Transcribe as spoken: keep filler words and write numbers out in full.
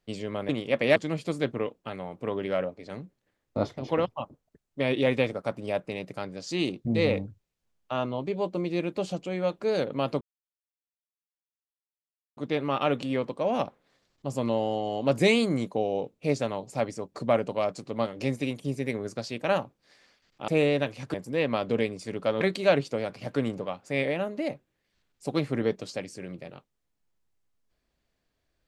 にじゅうまんに、やっぱやるの一つでプロ、あの、プログリがあるわけじゃん。確かに。これは、や, やりたいとか勝手にやってねって感じだし、うん、で、あの、ピボット見てると社長曰く、まあ、特定、まあ、ある企業とかは、まあ、その、まあ、全員にこう、弊社のサービスを配るとか、ちょっとまあ、現実的に金銭的に難しいから、なんかひゃくえんやつで、まあ、どれにするかの、やる気がある人はひゃくにんとかせんえん選んで、そこにフルベットしたりするみたいな。